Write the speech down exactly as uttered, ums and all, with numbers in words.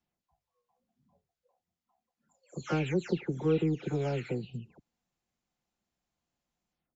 Покажи категорию приложений.